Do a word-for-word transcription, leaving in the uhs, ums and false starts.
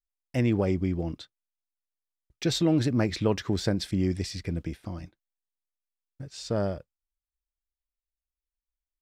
any way we want. Just so long as it makes logical sense for you, this is going to be fine. Let's uh,